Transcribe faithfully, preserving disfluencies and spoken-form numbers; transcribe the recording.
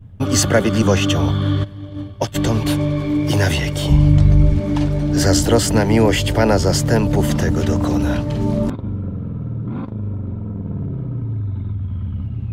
i sprawiedliwością, odtąd i na wieki. Zazdrosna miłość Pana zastępów tego dokona.